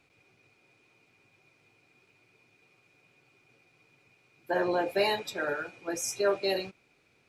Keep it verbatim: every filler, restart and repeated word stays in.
The Levanter was still getting